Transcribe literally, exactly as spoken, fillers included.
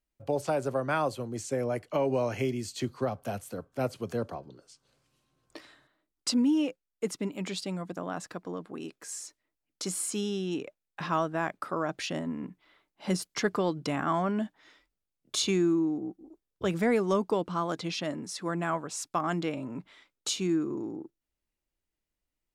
both sides of our mouths when we say like, oh, well, Haiti's too corrupt. That's their, that's what their problem is. To me, it's been interesting over the last couple of weeks to see how that corruption has trickled down to like very local politicians who are now responding to